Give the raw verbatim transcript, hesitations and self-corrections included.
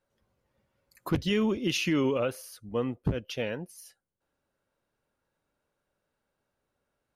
Could you issue us one perchance?